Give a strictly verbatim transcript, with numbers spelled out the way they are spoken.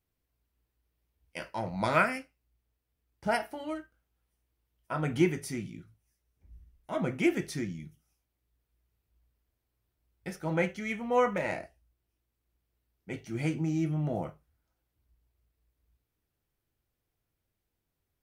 and on my platform, I'm going to give it to you. I'm going to give it to you. It's going to make you even more mad. Make you hate me even more.